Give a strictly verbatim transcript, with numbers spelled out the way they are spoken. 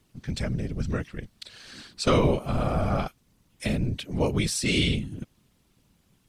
contaminated with mercury. So, uh, and what we see